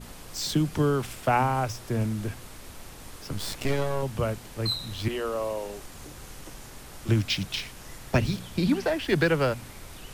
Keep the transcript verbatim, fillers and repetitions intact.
super fast and some skill, but like zero Lucic. But he he was actually a bit of a